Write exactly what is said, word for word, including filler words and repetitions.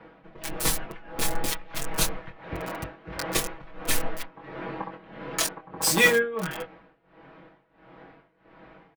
It's you.